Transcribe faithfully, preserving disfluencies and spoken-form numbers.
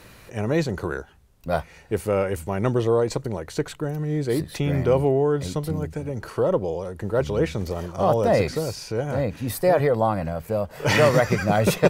an amazing career. Ah. If uh, if my numbers are right, something like six Grammys, eighteen Six Dove Awards, eighteen. Something like that. Incredible! Uh, congratulations on oh, all thanks. that success. Yeah. Thanks. You stay out here long enough, they'll they'll recognize you.